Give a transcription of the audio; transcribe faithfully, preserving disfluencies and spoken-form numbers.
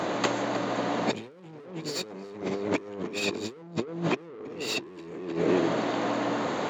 реальные пацаны первый сезон первая серия